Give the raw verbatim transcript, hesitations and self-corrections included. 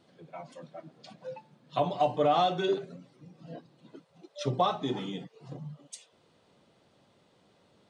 हम अपराध छुपाते नहीं हैं,